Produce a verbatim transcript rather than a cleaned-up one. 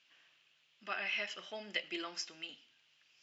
but I have a home that belongs to me